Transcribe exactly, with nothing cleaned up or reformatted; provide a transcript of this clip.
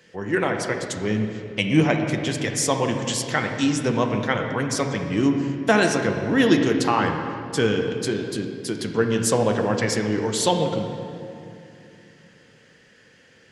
where you're not expected to win, and you, ha- you could just get somebody who could just kind of ease them up and kind of bring something new, that is like a really good time to to to to, to bring in someone like a Martin Saint Louis or someone. Com-